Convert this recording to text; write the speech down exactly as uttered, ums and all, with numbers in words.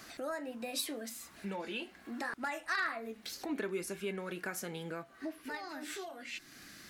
Norii de sus. Norii? Da, mai albi. Cum trebuie să fie norii ca să ningă? Mai pufoși.